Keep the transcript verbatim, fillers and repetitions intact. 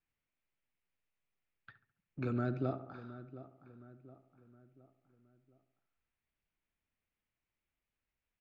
جماد لا.